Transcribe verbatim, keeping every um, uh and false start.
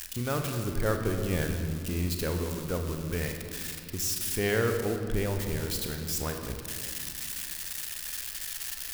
He mounted to the parapet again and gazed out over Dublin Bay, his fair, oak-pale hair stirring slightly.